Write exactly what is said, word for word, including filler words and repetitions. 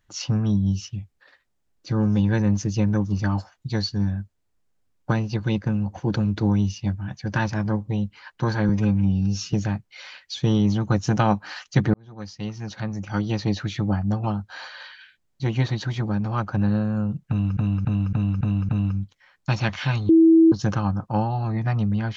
亲密一些，就每个人之间都比较就是关系会更互动多一些吧，就大家都会多少有点联系在，所以如果知道，就比如如果谁是传纸条夜睡出去玩的话，就夜睡出去玩的话，可能嗯嗯嗯嗯嗯嗯，大家看一眼就知道了，哦，原来你们要。